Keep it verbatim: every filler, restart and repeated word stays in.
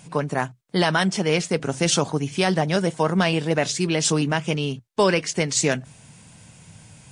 contra, la mancha de este proceso judicial dañó de forma irreversible su imagen y, por extensión,